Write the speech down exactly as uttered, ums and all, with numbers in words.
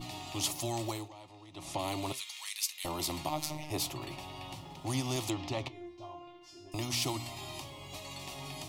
whose four-way rivalry defined one of the greatest eras in boxing history, relive their decade of dominance in the new show